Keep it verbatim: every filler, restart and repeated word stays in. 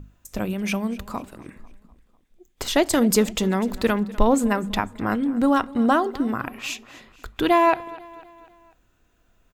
strojem żołądkowym. Trzecią dziewczyną, którą poznał Chapman, była Maud Marsh, która